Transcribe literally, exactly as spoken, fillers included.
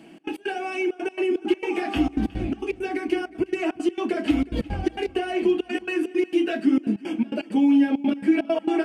奴らは未だに無計画乃木坂カップで恥をかくやりたいことやれずに帰宅また今夜も枕を濡ら